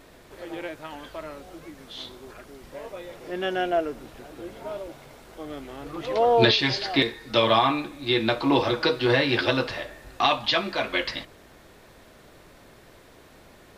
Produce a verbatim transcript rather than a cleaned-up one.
नशिस्त के दौरान ये नकलो हरकत जो है ये गलत है, आप जम कर बैठें।